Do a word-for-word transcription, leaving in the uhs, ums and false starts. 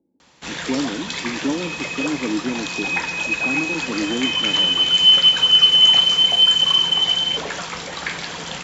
Actualment inclouen sistemes de visió nocturna i càmeres de visió infrarroja.